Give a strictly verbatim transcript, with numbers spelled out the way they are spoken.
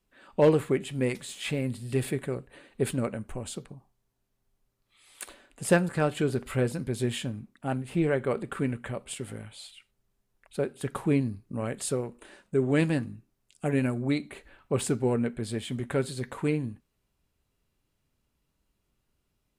all of which makes change difficult, if not impossible. The seventh card shows the present position, and here I got the Queen of Cups reversed. So it's a queen, right? So the women are in a weak or subordinate position because it's a queen.